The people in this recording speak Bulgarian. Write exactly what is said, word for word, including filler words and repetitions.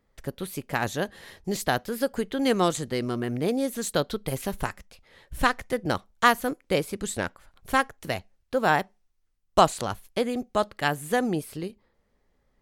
като си кажа нещата, за които не може да имаме мнение, защото те са факти. Факт едно. Аз съм Деси Бушнакова. Факт две. Това е Пошлав. Един подкаст за мисли